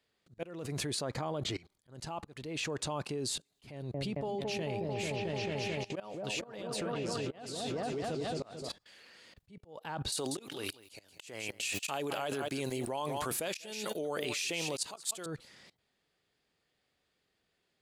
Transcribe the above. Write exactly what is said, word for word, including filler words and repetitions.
Better living through psychology. And the topic of today's short talk is, can people change? Well, the short answer is yes, with a but. People absolutely can change. I would either be in the wrong profession or a shameless huckster.